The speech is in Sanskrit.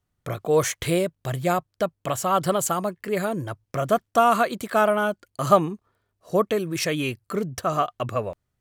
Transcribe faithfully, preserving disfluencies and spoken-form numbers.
प्रकोष्ठे पर्याप्तप्रसाधनसामग्र्यः न प्रदत्ताः इति कारणात् अहं होटेल्विषये क्रुद्धः अभवम्।